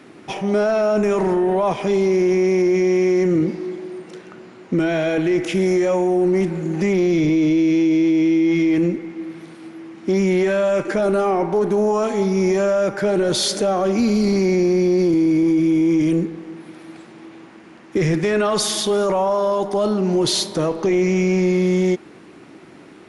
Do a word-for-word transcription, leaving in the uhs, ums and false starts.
الرحمن الرحيم مالك يوم الدين إياك نعبد وإياك نستعين اهدنا الصراط المستقيم